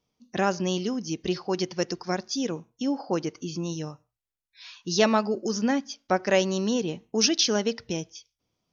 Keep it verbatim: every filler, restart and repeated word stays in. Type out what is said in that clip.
Разные люди приходят в эту квартиру и уходят из нее. Я могу узнать, по крайней мере, уже человек пять.